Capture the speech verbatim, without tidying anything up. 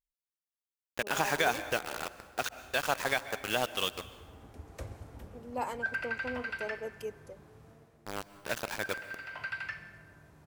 اخر حاجه اخر اخر حاجه احتفل لها الدرجه. لا انا كنت مهتمه بالدرجات جدا. اخر حاجه